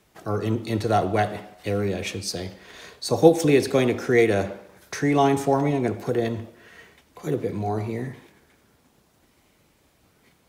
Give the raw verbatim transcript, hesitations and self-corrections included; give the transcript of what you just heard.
or in, into that wet area, I should say. So hopefully it's going to create a tree line for me. I'm going to put in quite a bit more here.